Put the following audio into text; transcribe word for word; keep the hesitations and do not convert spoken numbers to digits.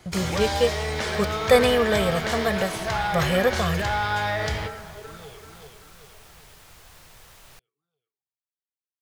ദിവ്യയ്ക്ക് കുത്തനെയുള്ള ഇറക്കം കണ്ട് വയറ് കാളി.